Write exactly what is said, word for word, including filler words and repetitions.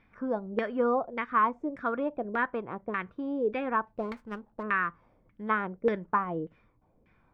เคืองเยอะๆนะคะซึ่งเขาเรียกกันว่าเป็นอาการที่ได้รับแก๊สน้ำตานานเกินไป